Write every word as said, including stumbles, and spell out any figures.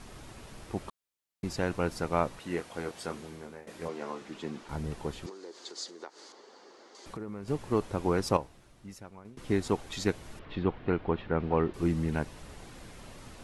북한 미사일 발사가 비핵화 협상 국면에 영향을 주진 않을 것임을 내비쳤습니다. 그러면서 그렇다고 해서 이 상황이 계속 지속, 지속될 것이란 걸 의미나